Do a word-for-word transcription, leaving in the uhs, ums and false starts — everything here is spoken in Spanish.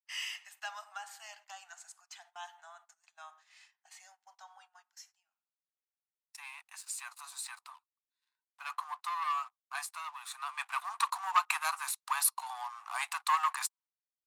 estamos más cerca y nos escuchan más, ¿no? Entonces lo, ha sido un punto muy, muy positivo. Sí, eso es cierto, eso es cierto. Pero como todo ha estado evolucionando, me pregunto cómo va a quedar después con ahorita todo lo que